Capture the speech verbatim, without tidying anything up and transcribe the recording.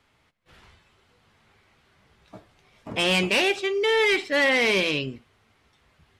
And that's another thing.